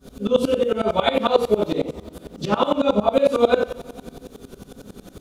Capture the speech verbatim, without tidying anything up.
दूसरे दिन मैं व्हाइट हाउस पहुंचे, जाऊंगा भव्य स्वागत